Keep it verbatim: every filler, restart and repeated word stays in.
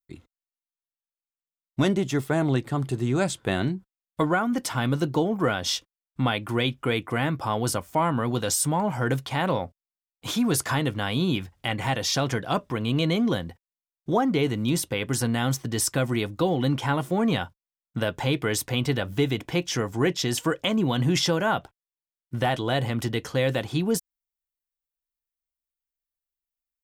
When did your family come to the U S, Ben? Around the time of the gold rush. My great-great-grandpa was a farmer with a small herd of cattle. He was kind of naive and had a sheltered upbringing in England. One day the newspapers announced the discovery of gold in California. The papers painted a vivid picture of riches for anyone who showed up. That led him to declare that he was